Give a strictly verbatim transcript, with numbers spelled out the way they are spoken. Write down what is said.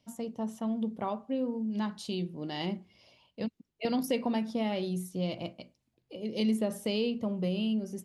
aceitação do próprio nativo, né? Eu, eu não sei como é que é aí, se é, é- é- eles aceitam bem os